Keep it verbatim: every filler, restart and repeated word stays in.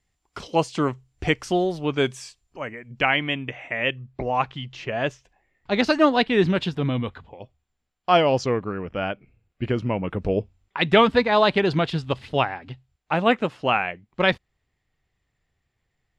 cluster of pixels with its like a diamond head, blocky chest. I guess I don't like it as much as the Momokopal. I also agree with that, because Momokopal. I don't think I like it as much as the flag. I like the flag. But I